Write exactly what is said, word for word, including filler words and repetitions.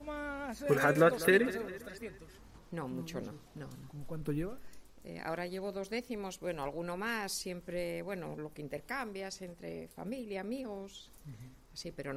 ¿Full lot series? No, mucho no. no, no. ¿Cuánto lleva? Eh, ahora llevo dos décimos, bueno, alguno más, siempre, bueno, lo que intercambias entre familia, amigos, uh-huh. así, pero